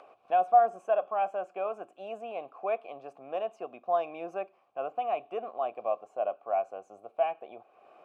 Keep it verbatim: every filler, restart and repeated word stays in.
Now, as far as the setup process goes, it's easy and quick. In just minutes, you'll be playing music. Now, the thing I didn't like about the setup process is the fact that you